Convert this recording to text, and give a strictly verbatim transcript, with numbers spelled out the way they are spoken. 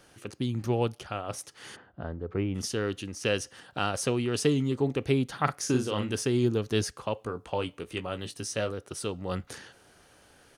if it's being broadcast. And the brain surgeon says, uh, so you're saying you're going to pay taxes on the sale of this copper pipe if you manage to sell it to someone.